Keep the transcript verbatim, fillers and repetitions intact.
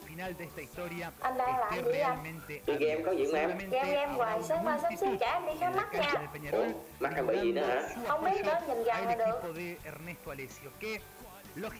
final de esta historia esté realmente cái game có gì em game game hoài sớm qua sớm xíu trả em đi khám mắt nha. Ủa, mắt em bị gì nữa hả? Không biết nữa, nhìn gần là được.